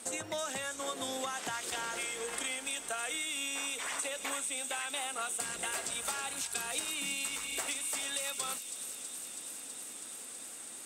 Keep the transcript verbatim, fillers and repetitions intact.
Se morrendo no atacar e o crime tá aí, seduzindo a menosada de vários cair e se levanta.